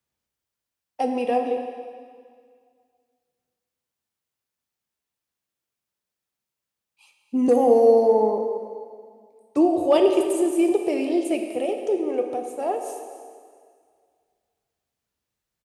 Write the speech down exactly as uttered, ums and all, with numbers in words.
Admirable. No. Tú, Juan, ¿qué estás haciendo? Pedirle el secreto y me lo pasas.